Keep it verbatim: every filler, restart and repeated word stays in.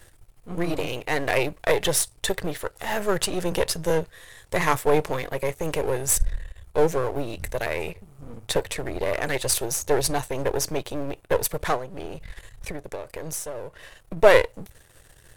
reading, and I it just took me forever to even get to the the halfway point. Like, I think it was over a week that I mm-hmm. took to read it, and I just was there was nothing that was making me that was propelling me through the book. And so but